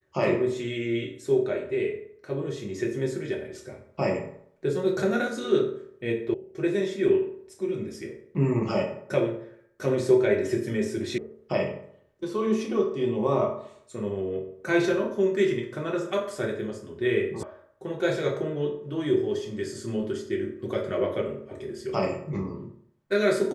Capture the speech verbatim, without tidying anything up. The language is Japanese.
株はい。主総会で株主に説明するじゃないですか。はい。で、その必ず、えっと、プレゼン資料を作るんですよ。うん、はい。株、株主総会で説明する資料。はい。で、そういう資料っていうのは、その会社のホームページに必ずアップされてますので、この会社が今後どういう方針で進もうとしているのかっていうのは分かるわけですよ。はい。うん。だからそ